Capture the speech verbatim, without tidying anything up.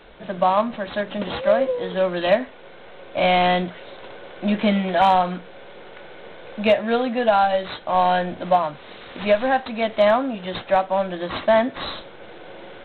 The bomb for search and destroy is over there, and you can um, get really good eyes on the bomb. If you ever have to get down, you just drop onto this fence,